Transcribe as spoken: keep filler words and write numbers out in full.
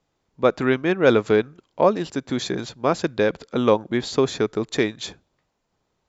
But to remain relevant, all institutions must adapt along with societal change.